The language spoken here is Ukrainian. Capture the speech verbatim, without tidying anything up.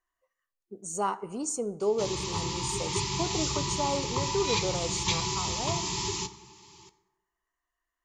за вісім доларів на місяць, котрий хоча й не дуже доречно, але